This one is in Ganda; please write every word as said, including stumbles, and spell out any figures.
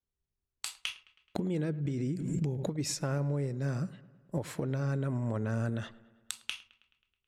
kkumi na bbiri bw'okubisaamu ena ofuna ana mu munaana.